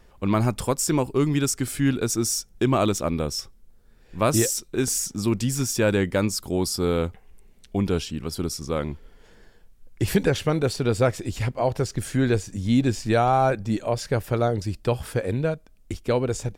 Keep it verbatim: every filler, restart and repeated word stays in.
Und man hat trotzdem auch irgendwie das Gefühl, es ist immer alles anders. Was ja. ist so dieses Jahr der ganz große Unterschied? Was würdest du sagen? Ich finde das spannend, dass du das sagst. Ich habe auch das Gefühl, dass jedes Jahr die Oscar-Verleihung sich doch verändert. Ich glaube, das hat